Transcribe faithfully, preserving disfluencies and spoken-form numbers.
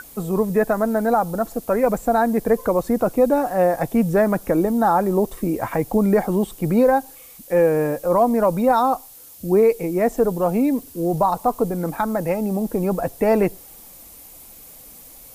الظروف دي اتمنى نلعب بنفس الطريقه، بس انا عندي تركه بسيطه كده. اكيد زي ما اتكلمنا علي لطفي هيكون ليه حظوظ كبيره، رامي ربيعه وياسر ابراهيم، وبعتقد ان محمد هاني ممكن يبقى الثالث